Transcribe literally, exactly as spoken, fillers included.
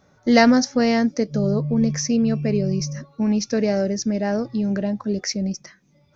Lamas fue ante todo un eximio periodista, un historiador esmerado y un gran coleccionista.